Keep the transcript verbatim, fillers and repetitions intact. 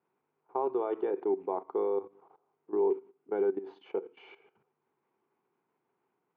How do I get to Barker Road Methodist Church